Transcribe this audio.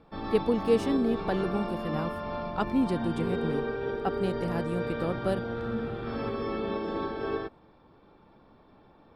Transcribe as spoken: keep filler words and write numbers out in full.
کہ پُلکیشن نے پلّووں کے خلاف اپنی جدوجہد میں اپنے اتحادیوں کے طور پر